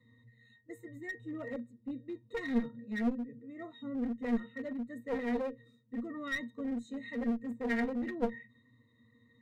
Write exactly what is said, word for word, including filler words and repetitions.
بس بذات الوقت بيتلهى، يعني بيروحوا بيتلهى، حدا بيتصل عليه بيكون واعدكم بشي، حدا بيتصل عليه بيروح.